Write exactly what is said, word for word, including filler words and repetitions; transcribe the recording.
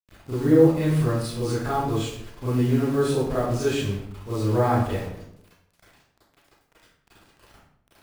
The real inference was accomplished when the universal proposition was arrived at.